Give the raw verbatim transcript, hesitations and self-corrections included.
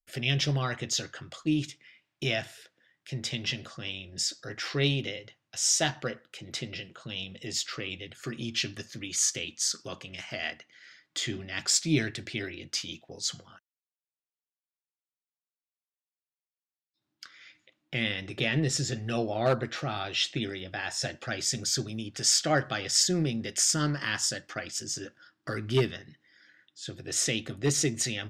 financial markets are complete if contingent claims are traded. A separate contingent claim is traded for each of the three states looking ahead to next year to period t equals one. And again, this is a no arbitrage theory of asset pricing, so we need to start by assuming that some asset prices are given. So for the sake of this example,